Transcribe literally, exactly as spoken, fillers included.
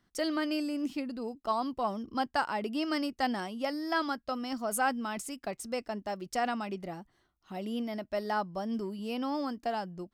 ಹಿತ್ತಲ್ಮನಿಲಿಂದ್ ಹಿಡ್ದು ಕಾಂಪೌಂಡ್ ಮತ್ತ ಅಡ್ಗಿಮನಿತನಾ ಯಲ್ಲಾ ಮತ್ತೊಮ್ಮೆ ಹೊಸಾದ್ ಮಾಡ್ಸಿ ಕಟ್ಸ್ಬೇಕಂತ ವಿಚಾರ ಮಾಡಿದ್ರ ಹಳೀ ನೆನಪೆಲ್ಲಾ ಬಂದು ಏನೋ ಒಂಥರಾ ದುಃಖ.